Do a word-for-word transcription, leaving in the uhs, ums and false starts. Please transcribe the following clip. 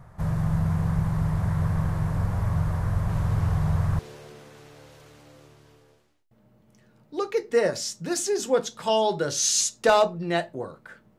Look at this. This is what's called a stub network.